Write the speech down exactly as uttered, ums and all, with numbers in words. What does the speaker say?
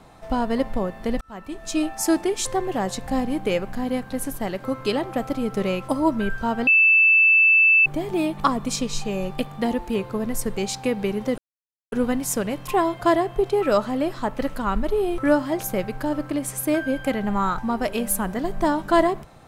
පාවල පොත්තල පදිංචි සුදේශ් තම රාජකාරිය දේවකාරයක් ලෙස සැලකූ ගිලන් රතරියදුරෙක්. ඔහු මේ පාවල විද්‍යාලයේ ආදි ශිෂ්‍යයෙක්. එක් දරු පියෙකු වන සුදේශ්ගේ බිරිඳ රුවනි සුනෙත්‍රා කරාපිටිය රෝහලේ හතර කාමරයේ රෝහල් සේවිකාවක ලෙස සේවය කරනවා. මව ඒ සඳලතා කරා